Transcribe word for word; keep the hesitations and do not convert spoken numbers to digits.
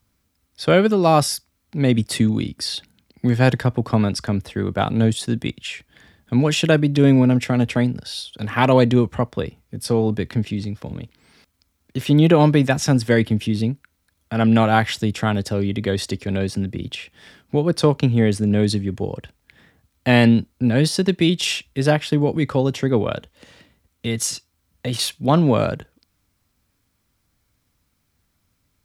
So over the last maybe two weeks, we've had a couple comments come through about Nose to the Beach. And what should I be doing when I'm trying to train this? And how do I do it properly? It's all a bit confusing for me. If you're new to OMBE, that sounds very confusing. And I'm not actually trying to tell you to go stick your nose in the beach. What we're talking here is the nose of your board. And nose to the beach is actually what we call a trigger word. It's a one word